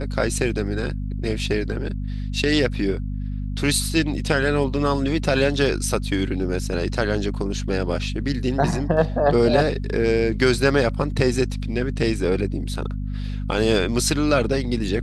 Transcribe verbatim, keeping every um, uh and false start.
Kayseri'de mi ne? Nevşehir'de mi? Şey yapıyor. Turistin İtalyan olduğunu anlıyor. İtalyanca satıyor ürünü mesela. İtalyanca konuşmaya başlıyor. Bildiğin bizim böyle e, gözleme yapan teyze tipinde bir teyze, öyle diyeyim sana. Hani Mısırlılar da İngilizce